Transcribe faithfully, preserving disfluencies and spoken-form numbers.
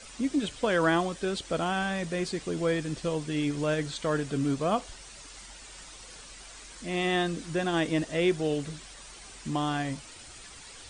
You can just play around with this, but I basically waited until the legs started to move up, and then I enabled my